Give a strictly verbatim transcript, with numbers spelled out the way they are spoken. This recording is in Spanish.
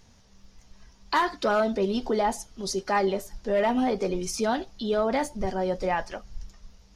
Ha actuado en películas, musicales, programas de televisión y obras de radioteatro.